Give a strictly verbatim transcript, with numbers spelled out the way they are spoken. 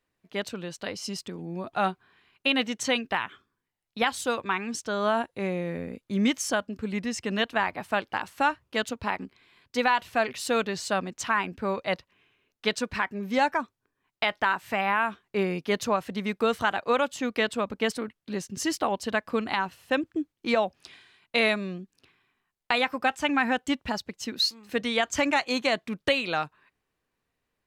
ghettolister i sidste uge, og en af de ting, der jeg så mange steder øh, i mit sådan politiske netværk af folk, der er for ghettopakken, det var, at folk så det som et tegn på, at ghettopakken virker, at der er færre øh, ghettoer, fordi vi er gået fra, at der er otteogtyve ghettoer på ghettolisten sidste år, til der kun er femten i år. Øhm, og jeg kunne godt tænke mig at høre dit perspektiv, mm. fordi jeg tænker ikke, at du deler